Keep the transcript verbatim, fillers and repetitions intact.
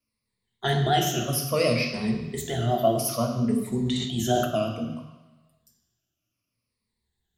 Ein Meißel aus Feuerstein ist der herausragende Fund dieser Grabung.